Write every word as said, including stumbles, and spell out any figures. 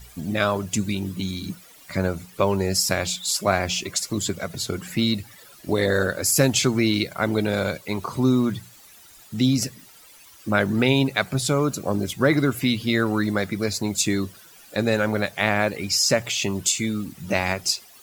now doing the kind of bonus slash, slash exclusive episode feed, where essentially I'm going to include these, my main episodes on this regular feed here where you might be listening to, and then I'm going to add a section to that